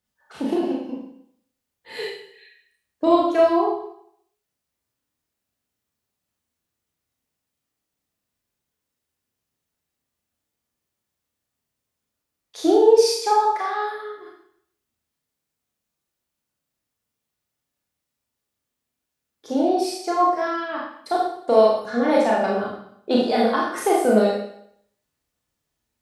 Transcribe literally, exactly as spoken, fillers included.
東京。錦糸町か。錦糸町か。ちょっと離れちゃうかな。いあの、アクセスの